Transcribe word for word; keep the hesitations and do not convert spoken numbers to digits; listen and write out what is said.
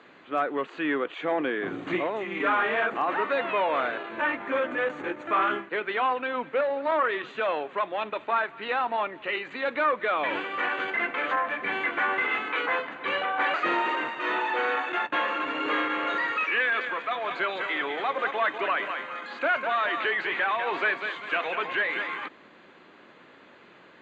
Tonight we'll see you at Shoney's. T G I F. How's the big boy? Thank goodness it's fun. Hear the all-new Bill Lorry Show from one to five p m on K Z A Go Go. Yes, from now until eleven o'clock tonight. Stand by, J Z Cows. It's Gentleman James.